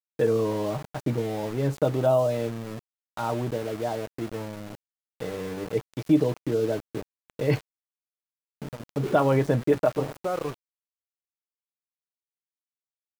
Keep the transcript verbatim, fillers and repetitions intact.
pero así como bien saturado en agüita de la llave, así como eh, exquisito óxido de calcio. Eh, no estamos que se empieza a